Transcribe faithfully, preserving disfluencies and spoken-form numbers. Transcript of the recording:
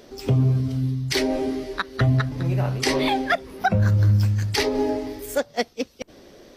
你哪里？